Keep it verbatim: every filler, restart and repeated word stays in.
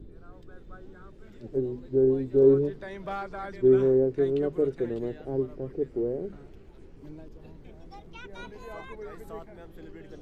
Yo, yo dije, yo dije, voy a ser la persona más alta que pueda.